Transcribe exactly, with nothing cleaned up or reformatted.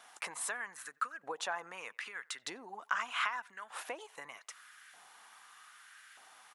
concerns the good which I may appear to do, I have no faith in it.